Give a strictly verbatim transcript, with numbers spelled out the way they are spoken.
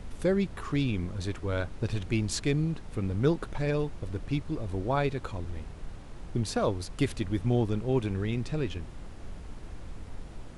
very cream, as it were, that had been skimmed from the milk pail of the people of a wider colony, themselves gifted with more than ordinary intelligence.